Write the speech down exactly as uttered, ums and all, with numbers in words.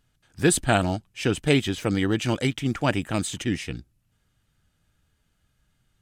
This panel shows pages from the original eighteen twenty Constitution.